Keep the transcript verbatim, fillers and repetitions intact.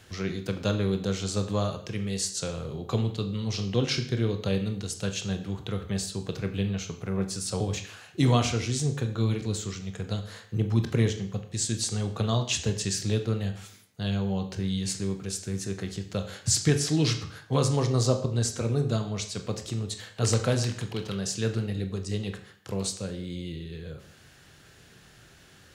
уже и так далее, даже за два-три месяца. У кому-то нужен дольше период, а иным достаточно двух-трех месяцев употребления, чтобы превратиться в овощ. И ваша жизнь, как говорилось, уже никогда не будет прежней. Подписывайтесь на его канал, читайте исследования. Вот, и если вы представитель каких-то спецслужб, возможно, западной страны, да, можете подкинуть заказик какой-то на исследование, либо денег просто и...